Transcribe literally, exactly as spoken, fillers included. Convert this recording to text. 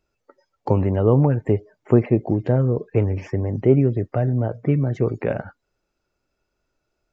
Condenado a muerte, fue ejecutado en el cementerio de Palma de Mallorca.